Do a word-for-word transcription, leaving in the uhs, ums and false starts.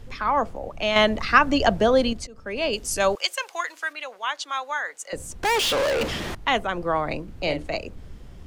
powerful and have the ability to create. So it's important for me to watch my words, especially as I'm growing in faith.